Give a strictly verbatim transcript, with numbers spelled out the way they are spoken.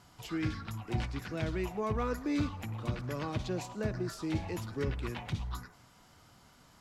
tree is declaring war on me, cause my heart just let me see it's broken.